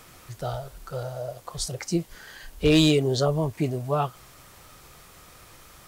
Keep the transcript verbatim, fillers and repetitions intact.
constructive et nous avons pu de voir